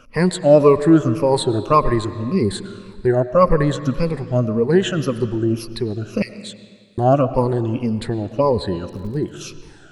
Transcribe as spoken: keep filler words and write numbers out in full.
Hence, although truth and falsehood are properties of beliefs, they are properties dependent upon the relations of the belief to other things, not upon any internal quality of the beliefs.